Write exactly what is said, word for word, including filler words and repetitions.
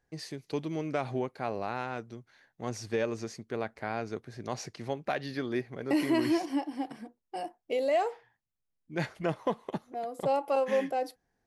Silêncio, todo mundo da rua calado, umas velas assim pela casa. Eu pensei, nossa, que vontade de ler, mas não tem luz. E leu? Não, não. Não, só para vontade.